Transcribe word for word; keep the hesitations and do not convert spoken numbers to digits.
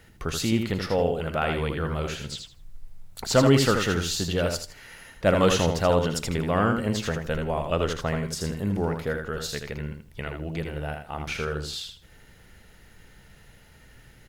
perceive, control, and evaluate your emotions. Some researchers suggest that emotional intelligence can be learned and strengthened, while others claim it's an inborn characteristic, and you know we'll get into that, I'm sure, as